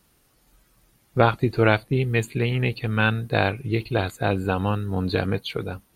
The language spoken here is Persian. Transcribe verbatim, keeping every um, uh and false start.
وقتی تو رفتی مثل اینه که من در یک لحظه از زمان منجمد شدم